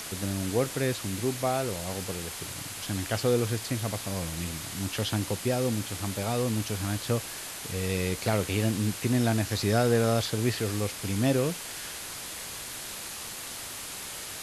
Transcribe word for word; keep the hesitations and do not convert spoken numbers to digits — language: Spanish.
puede tener un WordPress, un Drupal o algo por el estilo. Pues en el caso de los exchanges ha pasado lo mismo. Muchos han copiado, muchos han pegado, muchos han hecho, eh, claro, que tienen la necesidad de dar servicios los primeros,